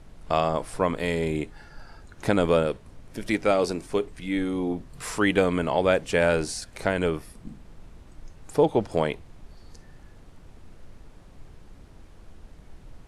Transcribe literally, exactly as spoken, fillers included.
uh, from a kind of a fifty thousand foot view, freedom and all that jazz kind of focal point.